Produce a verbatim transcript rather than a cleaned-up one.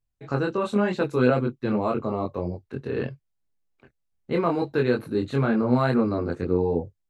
風通しのいいシャツを選ぶっていうのはあるかなと思ってて、今持ってるやつでいちまいノンアイロンなんだけど、